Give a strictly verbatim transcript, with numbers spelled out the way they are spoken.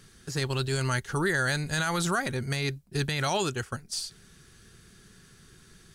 was able to do in my career. And, and I was right. It made, it made all the difference.